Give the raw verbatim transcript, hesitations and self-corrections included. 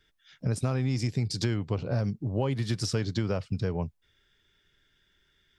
And it's not an easy thing to do, but um, why did you decide to do that from day one?